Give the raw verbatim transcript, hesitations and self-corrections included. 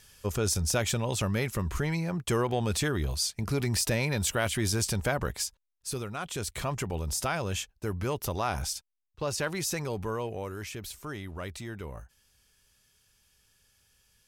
Sofas and sectionals are made from premium, durable materials, including stain and scratch-resistant fabrics. So they're not just comfortable and stylish, they're built to last. Plus, every single Burrow order ships free right to your door.